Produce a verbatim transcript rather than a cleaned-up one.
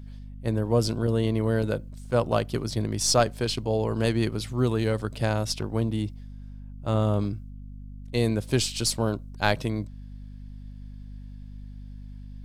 and there wasn't really anywhere that felt like it was going to be sight fishable, or maybe it was really overcast or windy, um, and the fish just weren't acting